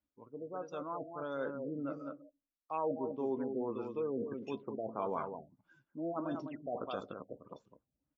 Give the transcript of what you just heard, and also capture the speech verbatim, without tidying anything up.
Organizația noastră din august două mii douăzeci și doi a început să bată alarmă. Noi am anticipat această catastrofă.